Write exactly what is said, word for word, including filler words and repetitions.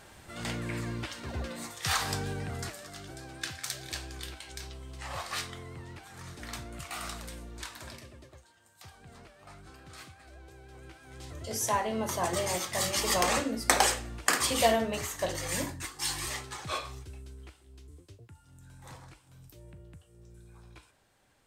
जो सारे मसाले ऐड करने के बाद हम इसको अच्छी तरह मिक्स कर लेंगे।